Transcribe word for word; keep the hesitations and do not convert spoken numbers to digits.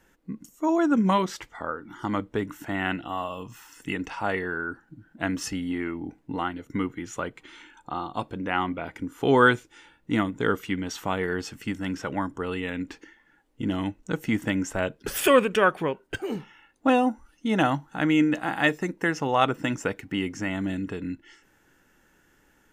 For the most part, I'm a big fan of the entire M C U line of movies, like uh, up and down, back and forth. You know, there are a few misfires, a few things that weren't brilliant. You know, a few things that... Thor the Dark World. Well, you know, I mean, I think there's a lot of things that could be examined, and